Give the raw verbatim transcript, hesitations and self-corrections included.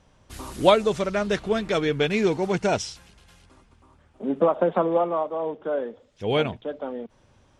Waldo Fernández Cuenca, bienvenido, ¿cómo estás? Un placer saludarlos a todos ustedes. Qué bueno. También.